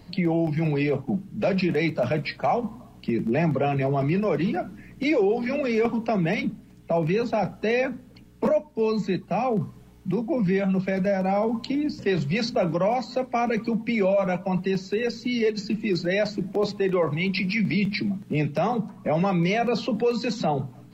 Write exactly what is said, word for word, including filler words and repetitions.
que houve um erro da direita radical, que, lembrando, é uma minoria, e houve um erro também, talvez até proposital, do governo federal, que fez vista grossa para que o pior acontecesse e ele se fizesse posteriormente de vítima. Então, é uma mera suposição.